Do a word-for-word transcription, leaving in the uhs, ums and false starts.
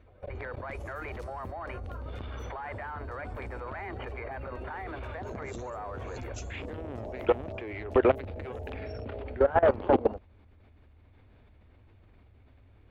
Here bright and early tomorrow morning. Fly down directly to the ranch if you had a little time and spend three or four hours with you. Sure, we'd love to, Hubert. Let me drive home.